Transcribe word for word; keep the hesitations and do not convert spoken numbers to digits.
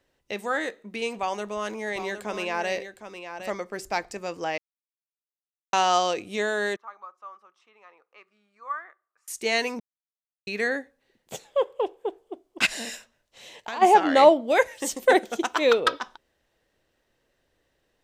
if we're being vulnerable on here and vulnerable you're coming at it, you're coming at it from a perspective of like, well, you're talking about so and so cheating on you. If you're standing cheater, I have sorry. no words for you.